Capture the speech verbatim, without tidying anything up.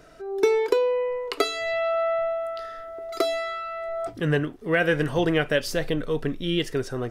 And then rather than holding out that second open E, it's going to sound like